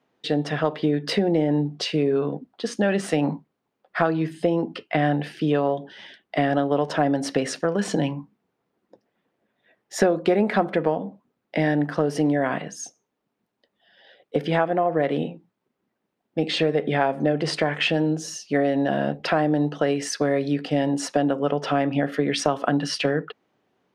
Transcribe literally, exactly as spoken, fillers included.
to help you tune in to just noticing how you think and feel, and a little time and space for listening. So getting comfortable and closing your eyes. If you haven't already, make sure that you have no distractions. You're in a time and place where you can spend a little time here for yourself undisturbed.